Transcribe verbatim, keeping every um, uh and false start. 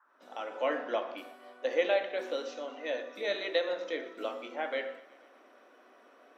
are called blocky. The halite crystals shown here clearly demonstrate blocky habit.